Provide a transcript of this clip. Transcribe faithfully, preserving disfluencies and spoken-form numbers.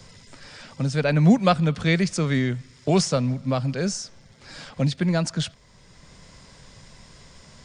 Und es wird eine mutmachende Predigt, so wie Ostern mutmachend ist. Und ich bin ganz gespannt.